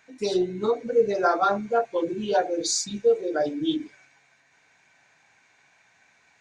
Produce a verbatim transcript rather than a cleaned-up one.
que el nombre de la banda podría haber sido de vainilla.